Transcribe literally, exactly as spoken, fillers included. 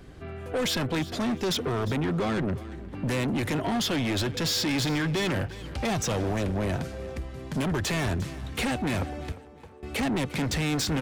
Or simply plant this herb in your garden. Then you can also use it to season your dinner. That's a win-win. Number ten. Catnip. Catnip contains